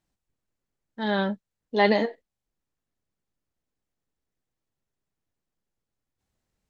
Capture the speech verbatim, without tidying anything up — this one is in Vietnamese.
À, là nè.